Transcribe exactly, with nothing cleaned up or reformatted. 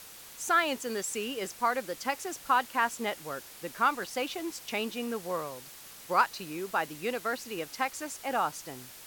Science in the Sea is part of the Texas Podcast Network, the conversations changing the world. Brought to you by the University of Texas at Austin.